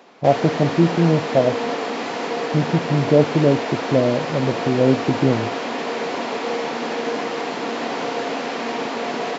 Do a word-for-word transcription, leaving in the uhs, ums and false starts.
After completing his task, Mickey congratulates the player and the parade begins.